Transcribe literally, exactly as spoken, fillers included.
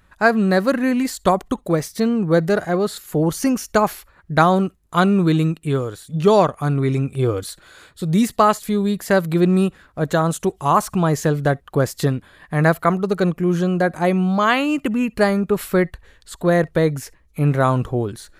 I've never really stopped to question whether I was forcing stuff down unwilling ears, your unwilling ears. So these past few weeks have given me a chance to ask myself that question, and I've come to the conclusion that I might be trying to fit square pegs in round holes.